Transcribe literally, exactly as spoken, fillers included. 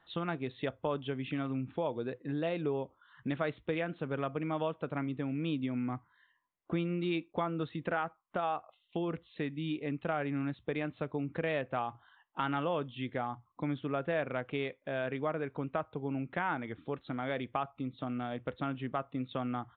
persona che si appoggia vicino ad un fuoco. De- lei lo ne fa esperienza per la prima volta tramite un medium. Quindi quando si tratta forse di entrare in un'esperienza concreta, analogica, come sulla Terra, che eh, riguarda il contatto con un cane, che forse magari Pattinson, il personaggio di Pattinson